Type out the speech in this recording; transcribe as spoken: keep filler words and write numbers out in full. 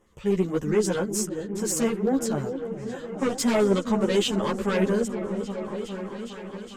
pleading with residents to save water. Hotel and accommodation operators